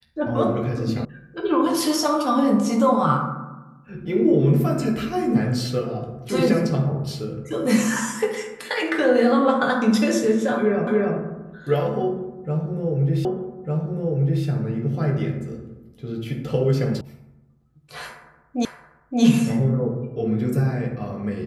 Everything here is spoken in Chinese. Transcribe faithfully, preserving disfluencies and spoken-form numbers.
然后我们就开始想，那你怎么会吃香肠会很激动啊？因为我们饭菜太难吃了，就所以香肠好吃。就太可怜了吧？你这个学校。对呀，对呀。然后，然后呢，我们就，然后呢，我们就想了一个坏点子，就是去偷香肠。你然后呢，我们就在呃每